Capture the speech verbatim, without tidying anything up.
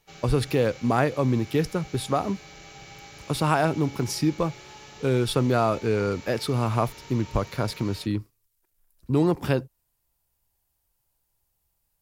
og så skal mig og mine gæster besvare dem. Og så har jeg nogle principper, øh, som jeg øh, altid har haft i mit podcast, kan man sige. Nogle af præ-